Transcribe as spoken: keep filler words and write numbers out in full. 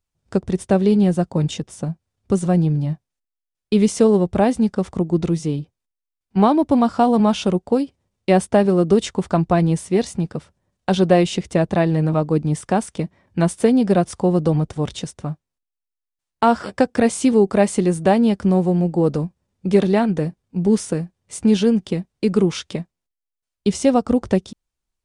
Как представление закончится, позвони мне. И веселого праздника в кругу друзей. Мама помахала Маше рукой и оставила дочку в компании сверстников, ожидающих театральной новогодней сказки на сцене городского дома творчества. Ах, как красиво украсили здание к Новому году! Гирлянды, бусы, снежинки, игрушки. И все вокруг такие